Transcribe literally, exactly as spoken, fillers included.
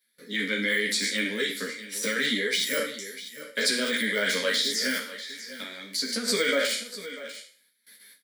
You've been married to Emily for thirty years. Yep. Yep. That's another congratulations. Yeah. Um, so tell us a little bit about